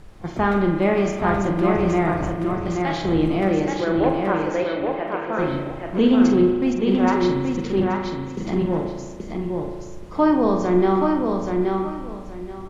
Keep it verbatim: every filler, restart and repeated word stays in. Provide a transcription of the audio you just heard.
are found in various parts of North America, especially in areas where wolf populations have declined, leading to increased interactions between and wolves. Coy wolves are known. Coy wolves are known.